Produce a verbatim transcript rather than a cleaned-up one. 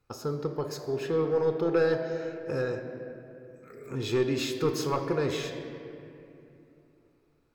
Já jsem to pak zkoušel, ono to jde, že když to cvakneš